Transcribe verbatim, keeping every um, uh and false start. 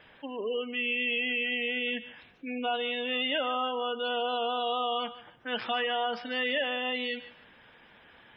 Bari yavada khayas neyim